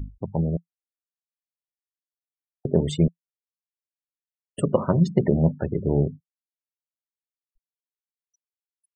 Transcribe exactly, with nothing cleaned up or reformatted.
そこの、てほしい。ちょっと話してて思ったけど、